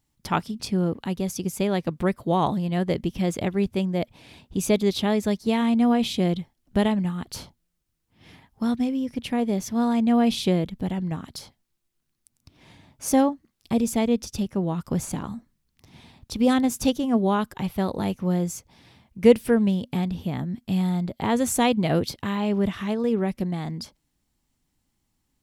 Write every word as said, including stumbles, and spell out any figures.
talking to, I guess you could say, like a brick wall, you know, that because everything that he said to the child, he's like, yeah, I know I should, but I'm not. Well, maybe you could try this. Well, I know I should, but I'm not. So I decided to take a walk with Sal. To be honest, taking a walk I felt like was good for me and him. And as a side note, I would highly recommend